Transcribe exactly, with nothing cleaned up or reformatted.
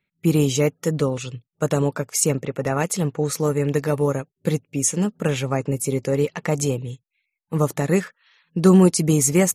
Переезжать ты должен, потому как всем преподавателям по условиям договора предписано проживать на территории академии. Во-вторых, думаю, тебе известно,